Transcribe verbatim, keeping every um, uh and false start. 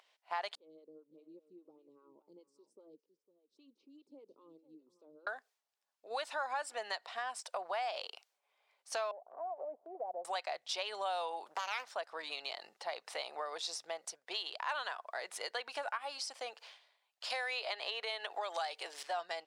had a kid, or maybe a few by now, and it's just like, she cheated on you, sir, with her husband that passed away. So I don't really see that as like a J-Lo, Ben Affleck reunion type thing where it was just meant to be. I don't know. Or it's it, like, because I used to think Carrie and Aiden were like the men